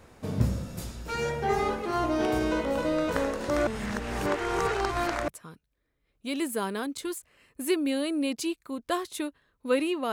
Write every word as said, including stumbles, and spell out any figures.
ییٚلہ زانان چھُس ز میٛٲنۍ نیٚچِوۍ کوتاہ چھ ؤری وادن